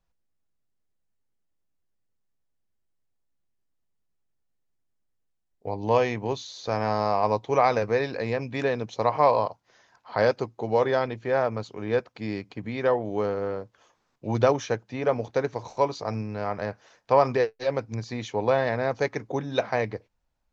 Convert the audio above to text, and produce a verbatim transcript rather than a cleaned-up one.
والله بص، انا على طول على بالي الايام دي، لان بصراحة حياة الكبار يعني فيها مسؤوليات ك- كبيرة و... ودوشة كتيرة مختلفة خالص عن عن طبعا دي ايام ما تنسيش والله. يعني انا فاكر كل حاجة،